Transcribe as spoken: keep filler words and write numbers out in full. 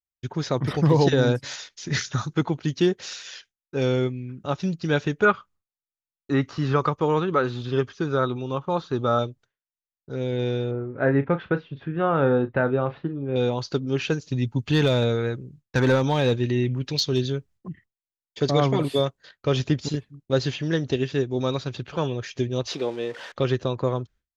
Du coup, c'est un peu Oh compliqué. mon euh, Dieu. c'est c'est un peu compliqué. Euh, un film qui m'a fait peur et qui j'ai encore peur aujourd'hui, bah, je dirais plutôt vers le- mon enfance. Et bah, euh, à l'époque, je sais pas si tu te souviens, euh, t'avais un film euh, en stop motion, c'était des poupées là. euh, T'avais la maman, elle avait les boutons sur les yeux. Tu vois de quoi Ah je parle ou oui. pas? Quand j'étais petit. Bah, ce film-là, il me terrifiait. Bon, maintenant, ça me fait plus rien, maintenant que je suis devenu un tigre, mais quand j'étais encore un...